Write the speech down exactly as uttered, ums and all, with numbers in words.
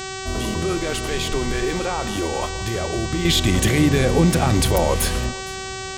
Die Bürgersprechstunde im Radio. Der O B steht Rede und Antwort.